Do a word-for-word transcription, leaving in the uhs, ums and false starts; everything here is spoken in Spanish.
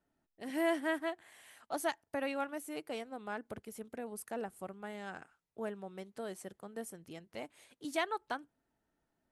O sea, pero igual me sigue cayendo mal porque siempre busca la forma o el momento de ser condescendiente y ya no tan